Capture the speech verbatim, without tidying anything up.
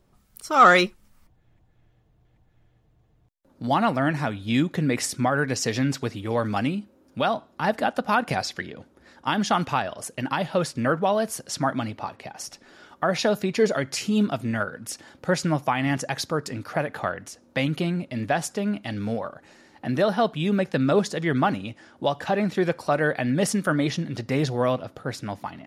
Sorry. Want to learn how you can make smarter decisions with your money? Well, I've got the podcast for you. I'm Sean Pyles, and I host NerdWallet's Smart Money Podcast. Our show features our team of nerds, personal finance experts in credit cards, banking, investing, and more. And they'll help you make the most of your money while cutting through the clutter and misinformation in today's world of personal finance.